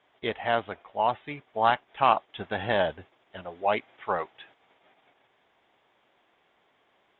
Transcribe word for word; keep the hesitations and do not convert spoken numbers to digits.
It has a glossy black top to the head and a white throat.